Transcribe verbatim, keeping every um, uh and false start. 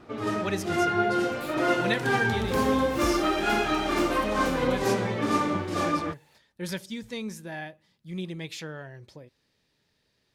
What is consideration? Whenever you're getting leads on the website, there's a few things that you need to make sure are in place.